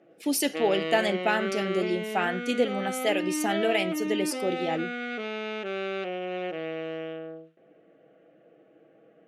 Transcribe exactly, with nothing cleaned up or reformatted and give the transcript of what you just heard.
Fu sepolta nel Pantheon degli Infanti del monastero di San Lorenzo del Escorial.